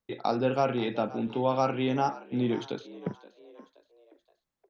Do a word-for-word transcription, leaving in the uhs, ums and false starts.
aldergarri eta puntuagarriena nire ustez.